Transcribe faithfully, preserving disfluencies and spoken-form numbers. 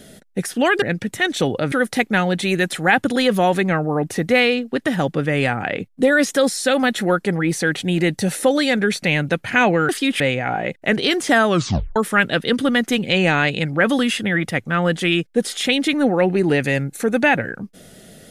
Explore the potential of technology that's rapidly evolving our world today with the help of A I. There is still so much work and research needed to fully understand the power of future A I, and Intel is at the forefront of implementing A I in revolutionary technology that's changing the world we live in for the better.